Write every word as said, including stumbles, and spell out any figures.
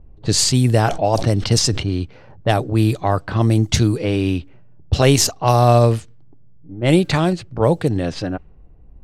to see that authenticity, that we are coming to a place of many times brokenness and